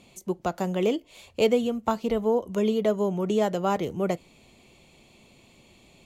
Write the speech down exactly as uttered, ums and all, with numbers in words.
Facebook பக்கங்களில் எதையும் பகிரவோ வெளியிடவோ முடியாதவாறு முடக்கி